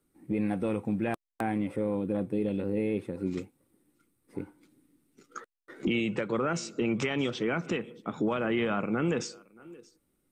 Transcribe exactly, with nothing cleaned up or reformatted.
vienen a todos los cumpleaños, yo trato de ir a los de ellos, así que sí. ¿Y te acordás en qué año llegaste a jugar ahí a Hernández?